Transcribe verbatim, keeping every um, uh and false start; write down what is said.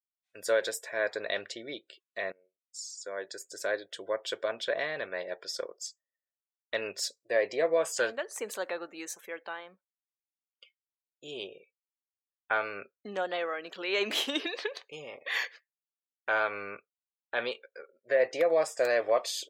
And so I just had an empty week, and so I just decided to watch a bunch of anime episodes. And the idea was that... That seems like a good use of your time. Yeah. Um, Non-ironically, I mean. Yeah. Um, I mean, the idea was that I watch